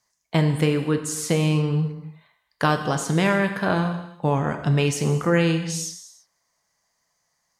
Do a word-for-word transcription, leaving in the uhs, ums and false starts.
and they would sing God Bless America or Amazing Grace.